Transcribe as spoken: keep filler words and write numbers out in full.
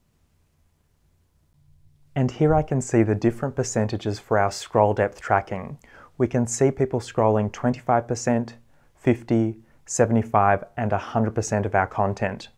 And here I can see the different percentages for our scroll depth tracking. We can see people scrolling twenty-five percent, fifty, seventy-five, and one hundred percent of our content.